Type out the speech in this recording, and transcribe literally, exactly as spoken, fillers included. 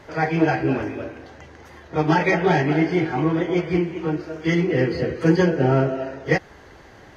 tracking राख्नु भनेको र मार्केटमा हामीले चाहिँ हाम्रोमा एक दिन ट्रेनिङ कन्सल्ट